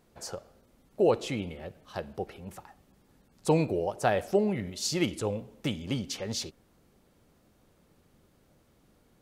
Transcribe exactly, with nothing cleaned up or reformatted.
测，过去一年很不平凡，中国在风雨洗礼中砥砺前行。